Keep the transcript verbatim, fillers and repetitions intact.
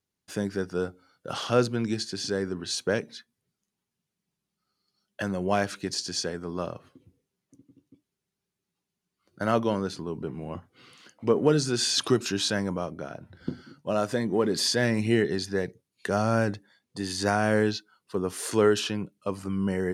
I think that the, the husband gets to say the respect and the wife gets to say the love. And I'll go on this a little bit more. But what is this scripture saying about God? Well, I think what it's saying here is that God desires for the flourishing of the marriage